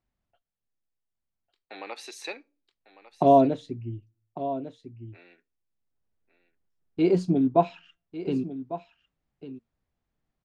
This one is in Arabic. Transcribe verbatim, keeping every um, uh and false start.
هما نفس السن. هما نفس اه السن. نفس الجيل. اه نفس الجيل. مم. مم. ايه اسم البحر ايه ال... اسم البحر